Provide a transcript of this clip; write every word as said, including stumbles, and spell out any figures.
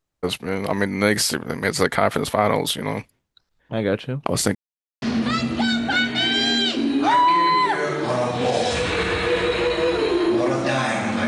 Yes, man. I mean, the Knicks, I mean, it's like conference finals, you know. I got you. I was thinking,